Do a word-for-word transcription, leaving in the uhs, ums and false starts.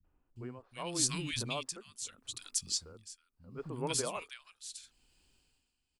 We must we always, must always meet in odd circumstances, he said. And this was one, this of, the one of the oddest.